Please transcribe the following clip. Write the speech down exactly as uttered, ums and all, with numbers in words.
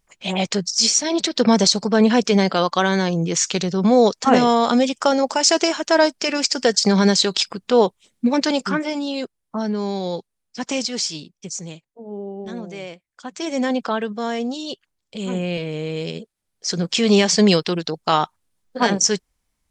えっと、実際にちょっとまだ職場に入ってないからわからないんですけれども、たはい。だ、アメリカの会社で働いてる人たちの話を聞くと、もう本当にうん。完全に、あの、家庭重視ですね。なのおー。で、家庭で何かある場合に、はい。えー、その急に休みを取るとか、はい。